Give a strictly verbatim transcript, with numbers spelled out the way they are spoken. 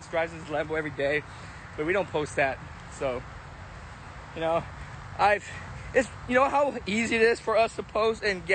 drives his Lambo every day, but we don't post that. So, you know, I've, it's, you know how easy it is for us to post and get